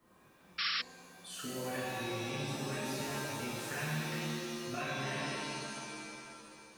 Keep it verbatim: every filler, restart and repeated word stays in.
Su obra tiene influencia de Frank Barnard.